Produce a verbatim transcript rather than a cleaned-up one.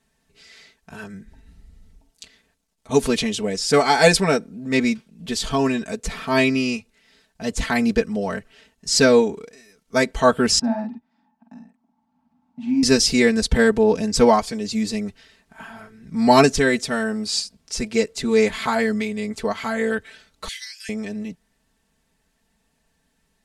um, hopefully change the ways. So I, I just want to maybe just hone in a tiny, a tiny bit more. So like Parker said, Jesus here in this parable and so often is using um, monetary terms to get to a higher meaning, to a higher calling, and